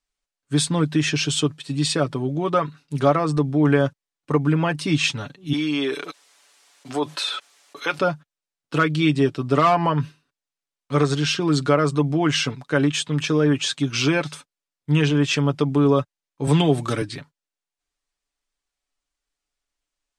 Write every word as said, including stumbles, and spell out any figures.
весной тысяча шестьсот пятидесятого года гораздо более проблематична. И вот эта трагедия, эта драма разрешилась гораздо большим количеством человеческих жертв, нежели чем это было в Новгороде.